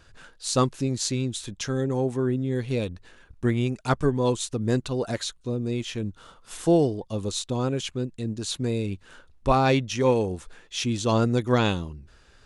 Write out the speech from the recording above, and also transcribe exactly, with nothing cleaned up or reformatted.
Something seems to turn over in your head, bringing uppermost the mental exclamation, full of astonishment and dismay, "By Jove, she's on the ground!"